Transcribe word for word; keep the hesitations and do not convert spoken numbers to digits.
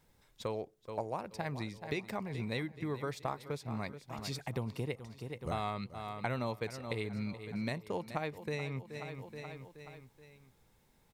So, so a lot of times these big companies, when they do reverse stock splits, I'm like, I just, I don't get it. Um, I don't know if it's a mental type thing.